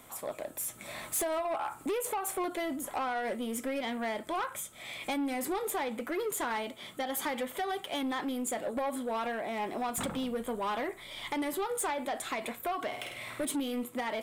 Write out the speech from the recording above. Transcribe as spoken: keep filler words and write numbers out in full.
phospholipids. So uh, these phospholipids are these green and red blocks, and there's one side, the green side, that is hydrophilic, and that means that it loves water and it wants to be with the water. And there's one side that's hydrophobic, which means that it